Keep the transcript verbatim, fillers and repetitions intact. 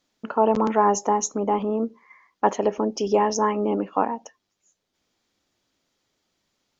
کارمان را از دست می‌دهیم و تلفن دیگر زنگ نمی‌خورد.